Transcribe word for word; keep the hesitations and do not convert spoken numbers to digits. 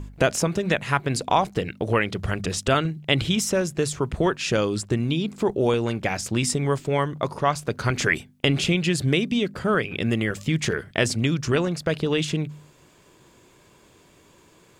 That's something that happens often, according to Prentice Dunn, and he says this report shows the need for oil and gas leasing reform across the country, and changes may be occurring in the near future as new drilling speculation